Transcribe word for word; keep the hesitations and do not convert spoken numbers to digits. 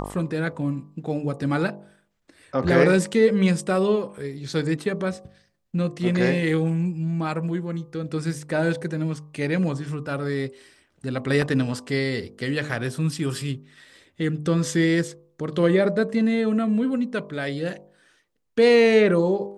frontera con, con Guatemala. Ok, La verdad es que mi estado, eh, yo soy de Chiapas, no ok. tiene un mar muy bonito, entonces cada vez que tenemos, queremos disfrutar de, de la playa, tenemos que, que viajar, es un sí o sí. Entonces, Puerto Vallarta tiene una muy bonita playa, pero